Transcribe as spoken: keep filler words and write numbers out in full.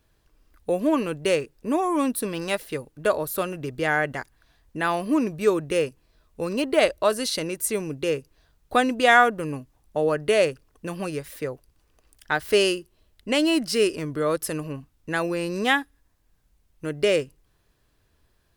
Ohuu no dɛ na ɔrentumi nyɛ fɛw dɛ ɔsɔ no da biara da, na ohuu no bio dɛ onnye dɛ ɔdze hyɛ ne tirim dɛ kwan biara do no ɔwɔ dɛ ne ho yɛ fɛw. Afei, n'enyi gyee mbrɛ ɔte no ho, na woannya no dɛ